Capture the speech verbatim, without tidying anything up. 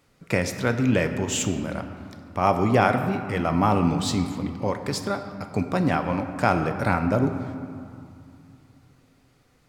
Orchestra di Lepo Sumera. Paavo Järvi e la Malmö Symphony Orchestra accompagnavano Kalle Randalu